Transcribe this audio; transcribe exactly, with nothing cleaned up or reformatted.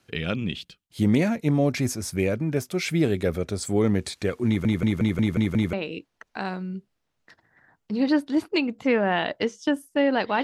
Eher nicht. Je mehr Emojis es werden, desto schwieriger wird es wohl mit der Uni... Like, um, you're just listening to it. It's just so like, why